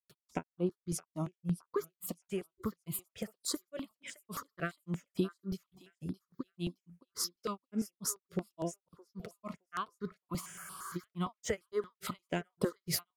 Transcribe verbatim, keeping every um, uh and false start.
i bisogni. Questi sensi possono essere piacevoli o frustranti, quindi questo può portare tutti questi no? Cioè è importante